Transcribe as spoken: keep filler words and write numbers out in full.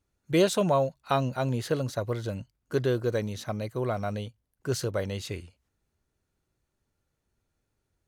बे समाव आं आंनि सोलोंसाफोरजों गोदो-गोदायनि सान्नायखौ लानानै गोसो बायनायसै।